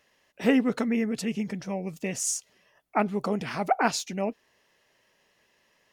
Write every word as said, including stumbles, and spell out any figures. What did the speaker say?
hey, we're coming in, we're taking control of this, and we're going to have astronauts.